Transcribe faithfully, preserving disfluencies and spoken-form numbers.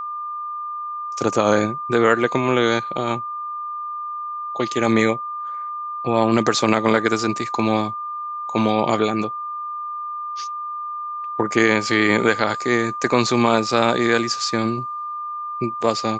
Trata de, de verle como le ves a cualquier amigo o a una persona con la que te sentís como, como hablando. Porque si dejas que te consuma esa idealización, vas a